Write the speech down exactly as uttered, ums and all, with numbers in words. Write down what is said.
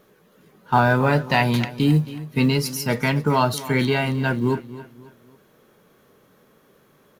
However, Tahiti finished second to Australia in the group.